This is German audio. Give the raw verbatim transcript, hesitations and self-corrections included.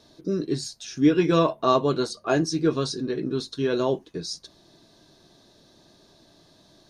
Ist schwieriger, aber das Einzige, was in der Industrie erlaubt ist.